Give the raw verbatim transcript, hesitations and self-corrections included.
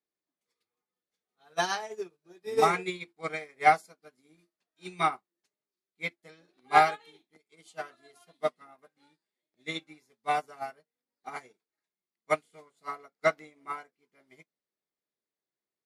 मानी पर रियासत जी ईमा केतल मार्केट एशिया जे सब खां वॾी लेडीज़ बाज़ार आहे। पंज सौ साल कदे मार्केट में